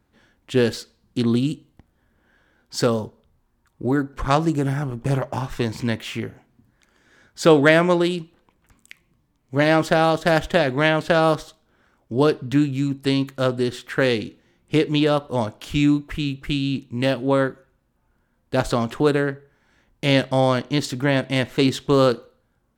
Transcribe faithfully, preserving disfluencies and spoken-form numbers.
just elite. So we're probably going to have a better offense next year. So Ramley, Rams House, hashtag Rams House, what do you think of this trade? Hit me up on Q P P Network. That's on Twitter. And on Instagram and Facebook.